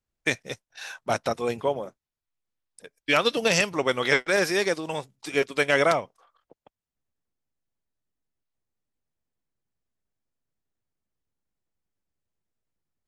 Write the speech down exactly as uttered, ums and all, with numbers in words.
Va a estar todo incómoda. Estoy dándote un ejemplo, pero no quiere decir que tú no, que tú tengas grado.